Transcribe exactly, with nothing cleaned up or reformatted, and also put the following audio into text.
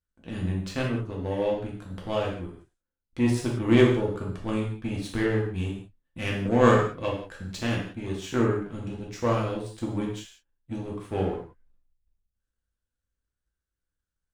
and intent of the law be complied with. Disagreeable complaint be spared me, and more of content be assured under the trials to which you look forward.